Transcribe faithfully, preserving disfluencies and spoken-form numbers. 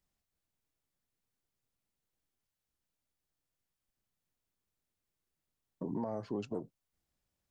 ما اعرفوش برضه.